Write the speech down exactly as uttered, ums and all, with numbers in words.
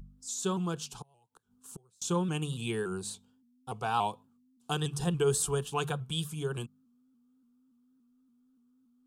so much talk for so many years about a Nintendo Switch, like a beefier Nintendo